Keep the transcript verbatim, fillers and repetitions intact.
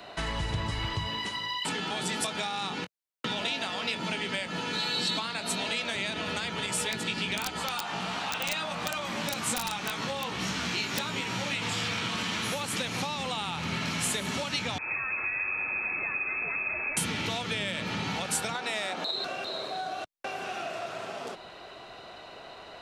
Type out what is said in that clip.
Pozicija ga Molina, on je prvi bek. Španac Molina je jedan od najboljih svetskih igrača, ali evo prvog udarca na gol i Damir Burić posle faula se podigao. Ovdje od strane